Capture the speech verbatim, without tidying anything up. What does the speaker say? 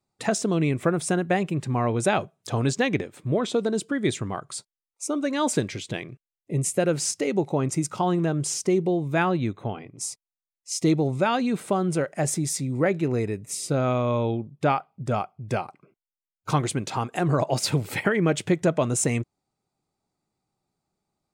Testimony in front of Senate Banking tomorrow is out. Tone is negative, more so than his previous remarks. Something else interesting. Instead of stablecoins, he's calling them stable value coins. Stable value funds are S E C regulated, so dot, dot, dot. Congressman Tom Emmer also very much picked up on the same